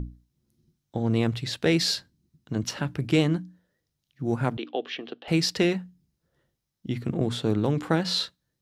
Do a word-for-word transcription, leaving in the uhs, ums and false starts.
on the empty space and then tap again, you will have the option to paste here. You can also long press